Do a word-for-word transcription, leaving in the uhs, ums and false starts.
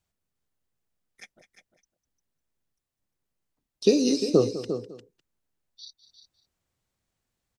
Que isso?